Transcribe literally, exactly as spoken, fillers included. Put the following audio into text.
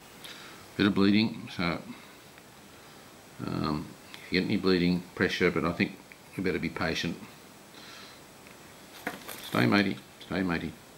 Bit of bleeding, so um, if you get any bleeding, pressure, but I think we better be patient. Stay matey, stay matey.